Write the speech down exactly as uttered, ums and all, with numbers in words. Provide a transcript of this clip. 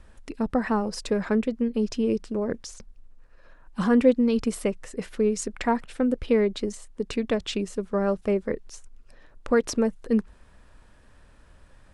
the upper house to one hundred eighty-eight lords, one hundred eighty-six if we subtract from the peerages the two duchies of royal favourites, Portsmouth and